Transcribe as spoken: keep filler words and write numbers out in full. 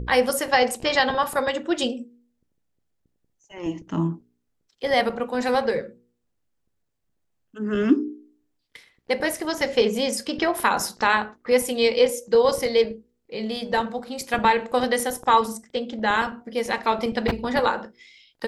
Aí você vai despejar numa forma de pudim Certo. e leva para o congelador. Uhum. Depois que você fez isso, o que que eu faço, tá? Porque assim, e- esse doce, ele, ele dá um pouquinho de trabalho por causa dessas pausas que tem que dar, porque a calda tem que estar bem congelada.